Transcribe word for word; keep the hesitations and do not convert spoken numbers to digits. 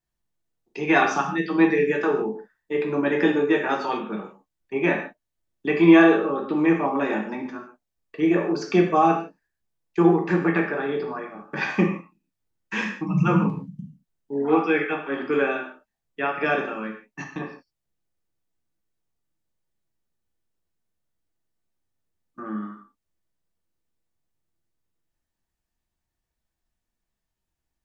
ठीक है, और सामने तुम्हें दे दिया था वो एक न्यूमेरिकल दे दिया, कहा सॉल्व करो। ठीक है, लेकिन यार अ, तुम्हें फॉर्मूला याद नहीं था। ठीक है, उसके बाद जो उठक बैठक कराई है तुम्हारे वहां पे मतलब वो तो एकदम बिल्कुल अ, यादगार था भाई हम्म।